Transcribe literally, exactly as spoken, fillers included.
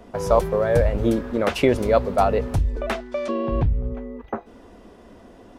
Myself Ferreira, and he, you know, cheers me up about it.